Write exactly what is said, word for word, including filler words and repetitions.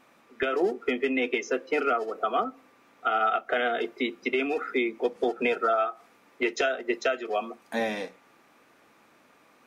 garuu Finfinnee keessatti raawwatama akkana itti itti deemuuf qophoofneerra jecha jechaa jiru amma.